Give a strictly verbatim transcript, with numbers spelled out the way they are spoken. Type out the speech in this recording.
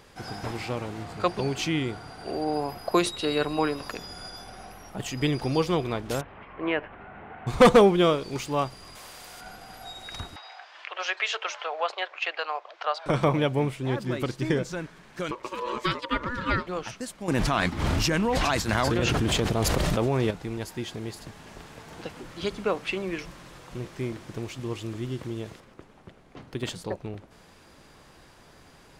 Это бомжара, Как... Научи. О, Костя Ярмоленко. А что, беленькую можно угнать, да? Нет. У меня ушла. Тут уже пишет, что у вас нет ключей данного транспорта. У меня бомж у него телепортирует. Нет ключей транспорта. Да вон я, ты у меня стоишь на месте. Так, я тебя вообще не вижу. Ну ты, потому что должен видеть меня. Кто тебя сейчас толкнул?